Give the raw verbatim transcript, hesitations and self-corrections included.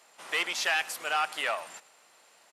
Baby Shaq's Menacchio.